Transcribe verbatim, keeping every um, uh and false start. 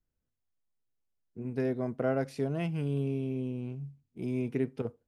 de comprar acciones y, y cripto.